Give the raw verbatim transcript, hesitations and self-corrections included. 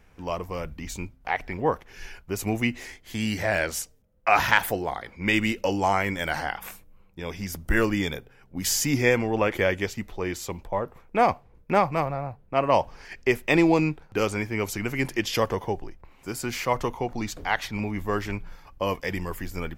a lot of uh, decent acting work. This movie, he has a half a line, maybe a line and a half. You know, he's barely in it. We see him and we're like, yeah, I guess he plays some part. No, no, no, no, no, not at all. If anyone does anything of significance, it's Sharlto Copley. This is Sharlto Copley's action movie version of Eddie Murphy's The Nutty